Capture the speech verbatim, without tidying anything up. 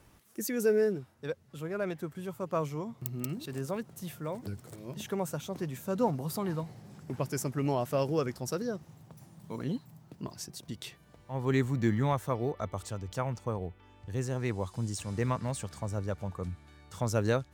Qu'est-ce qui vous amène? Eh ben, je regarde la météo plusieurs fois par jour, mmh. j'ai des envies de petit flan, et je commence à chanter du fado en brossant les dents. Vous partez simplement à Faro avec Transavia? Oui. Non, c'est typique. Envolez-vous de Lyon à Faro à partir de quarante-trois euros. Réservez voire conditions dès maintenant sur transavia point com. Transavia,